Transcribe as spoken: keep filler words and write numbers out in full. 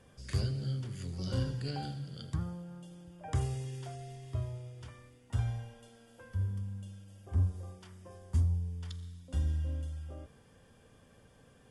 Kana влага,